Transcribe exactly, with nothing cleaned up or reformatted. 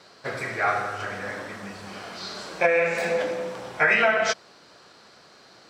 Perché gli altri bisogna quindi. Eh, rilascio